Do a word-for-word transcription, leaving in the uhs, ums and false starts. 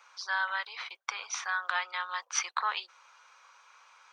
rizaba rifite insanganyamatsiko